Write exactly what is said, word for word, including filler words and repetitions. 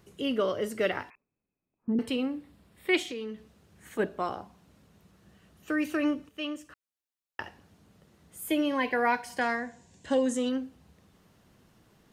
Eagle is good at hunting, fishing, football. Three th things singing like a rock star, posing,